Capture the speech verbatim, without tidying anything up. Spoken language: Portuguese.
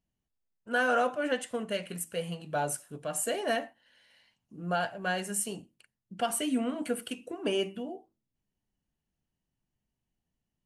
Na Europa eu já te contei aqueles perrengues básicos que eu passei, né? Ma- Mas, assim, passei um que eu fiquei com medo.